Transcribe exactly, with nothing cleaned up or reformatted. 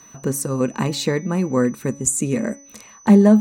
episode, I shared my word for this year. I love